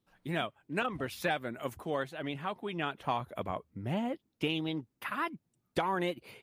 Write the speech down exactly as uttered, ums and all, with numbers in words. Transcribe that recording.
You know, number seven, of course. I mean, how can we not talk about Matt Damon? God darn it.